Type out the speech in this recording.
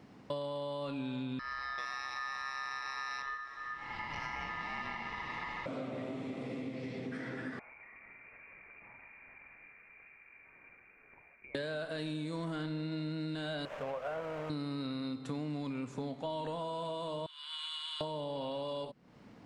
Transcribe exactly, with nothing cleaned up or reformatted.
يا أيها الناس أنتم الفقراء